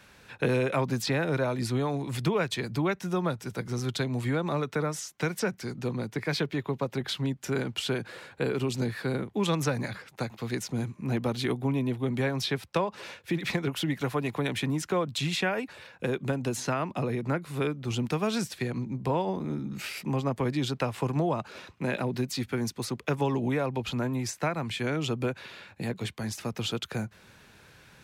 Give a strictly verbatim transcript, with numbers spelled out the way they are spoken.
audycję realizują w duecie. Duety do mety, tak zazwyczaj mówiłem, ale teraz tercety do mety. Kasia Piekło, Patryk Schmidt przy różnych urządzeniach, tak powiedzmy najbardziej ogólnie, nie wgłębiając się w to. Filip Jędruk przy mikrofonie, kłaniam się nisko. Dzisiaj będę sam, ale jednak w dużym towarzystwie, bo można powiedzieć, że ta formuła audycji w pewien sposób ewoluuje, albo przynajmniej staram się, żeby jakoś Państwa troszeczkę